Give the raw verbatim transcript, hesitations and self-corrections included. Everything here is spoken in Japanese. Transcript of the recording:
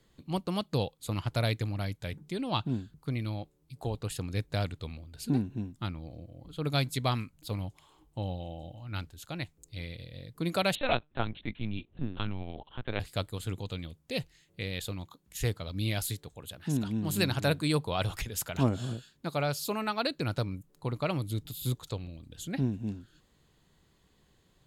もっともっとその働いてもらいたいっていうのは、うん、国の意向としても絶対あると思うんですね、うんうん、あのそれが一番そのなんていうんですかね、えー、国からしたら短期的に、うん、あの働きかけをすることによって、えー、その成果が見えやすいところじゃないですか、うんうんうんうん、もうすでに働く意欲はあるわけですから、はいはい、だからその流れっていうのは多分これからもずっと続くと思うんですね、うんうん